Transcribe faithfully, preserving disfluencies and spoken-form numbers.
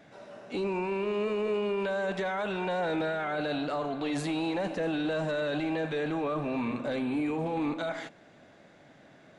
إنا جعلنا ما على الأرض زينة لها لنبلوهم أيهم أحسن